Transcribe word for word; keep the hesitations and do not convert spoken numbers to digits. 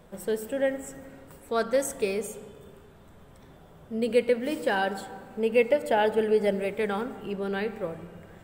So students, for this case, negatively charged, negative charge will be generated on ebonite rod.